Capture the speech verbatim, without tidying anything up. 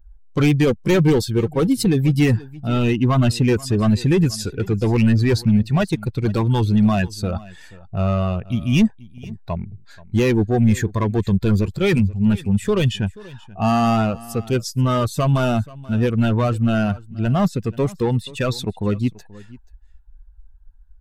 приобрел себе руководителя в виде э, Ивана Оселедца. Иван Оселедец — это довольно известный математик, который давно занимается э, ИИ. Там, я его помню еще по работам TensorTrain, начал он еще раньше. А, соответственно, самое, наверное, важное для нас — это то, что он сейчас руководит